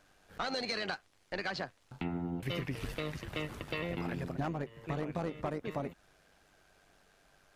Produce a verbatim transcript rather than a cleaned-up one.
അതൊന്നും എനിക്കറിയണ്ട. എന്റെ കാശ ഞാൻ പറയും പറയും പറയും പറയും